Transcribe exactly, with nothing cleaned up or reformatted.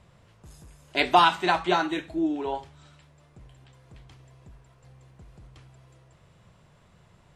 E vattene a piangere il culo.